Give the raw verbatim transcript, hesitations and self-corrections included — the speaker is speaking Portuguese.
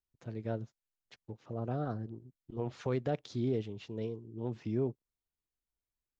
tá ligado? Tipo, falaram, ah, não foi daqui, a gente nem não viu.